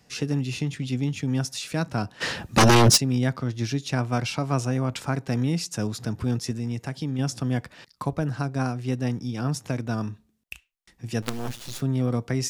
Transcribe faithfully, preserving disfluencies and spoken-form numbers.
siedemdziesięciu dziewięciu miast świata badającymi jakość życia Warszawa zajęła czwarte miejsce, ustępując jedynie takim miastom jak Kopenhaga, Wiedeń i Amsterdam. Wiadomości z Unii Europejskiej